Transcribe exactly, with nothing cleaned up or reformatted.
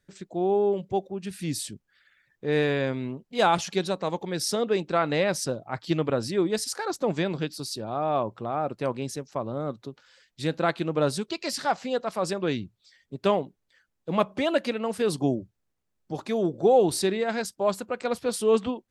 ficou um pouco difícil. É, e acho que ele já estava começando a entrar nessa aqui no Brasil, e esses caras estão vendo rede social, claro, tem alguém sempre falando tudo, de entrar aqui no Brasil. O que, que esse Rafinha está fazendo aí? Então, é uma pena que ele não fez gol, porque o gol seria a resposta para aquelas pessoas do